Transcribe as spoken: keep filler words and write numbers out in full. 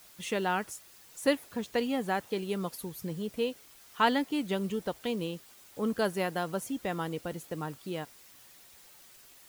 Martial arts सिर्फ खश्तरिया ज़ात के लिए मखसूस नहीं थे, हालांकि जंगजू तबके ने उनका ज़्यादा वसी पैमाने पर इस्तेमाल किया।